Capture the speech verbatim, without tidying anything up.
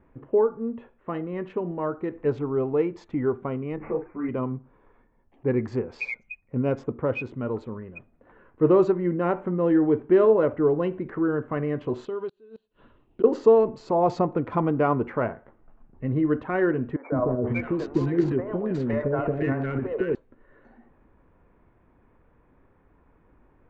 important financial market as it relates to your financial freedom that exists, and that's the precious metals arena. For those of you not familiar with Bill, after a lengthy career in financial services, Bill saw, saw something coming down the track, and he retired in two thousand six and moved his family back out of the United States.